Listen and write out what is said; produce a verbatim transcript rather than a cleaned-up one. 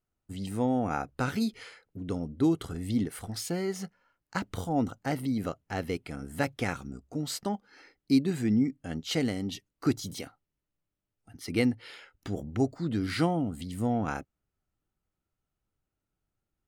vivant à Paris ou dans d'autres villes françaises, apprendre à vivre avec un vacarme constant est devenu un challenge quotidien. Once again, pour beaucoup de gens vivant à